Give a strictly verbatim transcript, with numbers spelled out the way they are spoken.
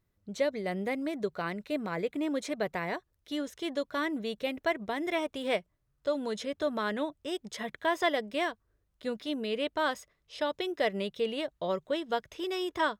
जब लंदन में दुकान के मालिक ने मुझे बताया कि उसकी दुकान वीकेंड पर बंद रहती है तो मुझे तो मानो एक झटका सा लग गया, क्योंकि मेरे पास शॉपिंग करने के लिए और कोई वक्त ही नहीं था।